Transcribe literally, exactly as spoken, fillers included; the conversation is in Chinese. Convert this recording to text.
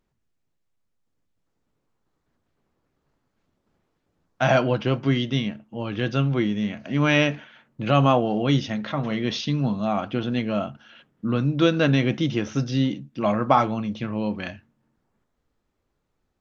哎，我觉得不一定，我觉得真不一定，因为你知道吗？我我以前看过一个新闻啊，就是那个伦敦的那个地铁司机老是罢工，你听说过没？